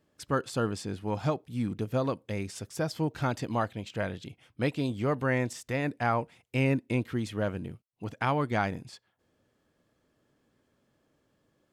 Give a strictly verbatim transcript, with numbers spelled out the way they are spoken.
Expert Services will help you develop a successful content marketing strategy, making your brand stand out and increase revenue with our guidance.